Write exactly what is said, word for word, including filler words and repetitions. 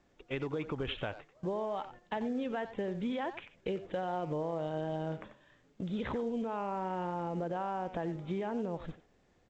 Edo goiko bestak? Bo, anini bat biak eta bo, uh, giruna bada taldian hor